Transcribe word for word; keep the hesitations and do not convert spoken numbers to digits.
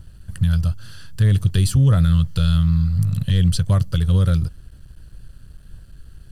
nii-öelda tegelikult ei suurenenud eelmise kvartaliga võrrelda.